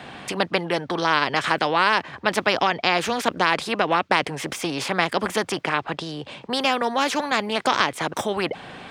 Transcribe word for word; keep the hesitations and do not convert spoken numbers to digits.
จริงมันเป็นเดือนตุลานะคะแต่ว่ามันจะไปออนแอร์ช่วงสัปดาห์ที่แบบว่าแปดถึงสิบสี่ใช่ไหมก็พฤศจิกาพอดีมีแนวโน้มว่าช่วงนั้นเนี่ยก็อาจจะโควิด